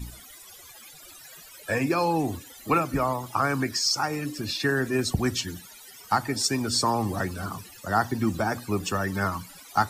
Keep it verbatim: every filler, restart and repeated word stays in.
Hey, yo, what up, y'all? I am excited to share this with you. I could sing a song right now. Like, I could do backflips right now. I